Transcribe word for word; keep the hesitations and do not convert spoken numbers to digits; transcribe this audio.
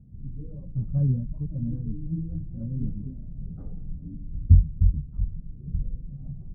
Sukalde askotan erabiltzen da xaboi hori.